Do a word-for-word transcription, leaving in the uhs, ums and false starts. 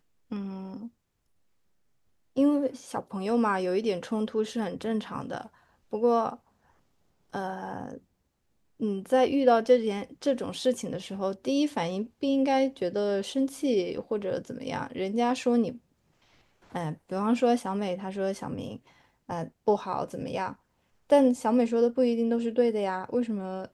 嗯，因为小朋友嘛，有一点冲突是很正常的。不过，呃，嗯，在遇到这件这种事情的时候，第一反应不应该觉得生气或者怎么样。人家说你，嗯、比方说小美，她说小明，呃，不好怎么样，但小美说的不一定都是对的呀。为什么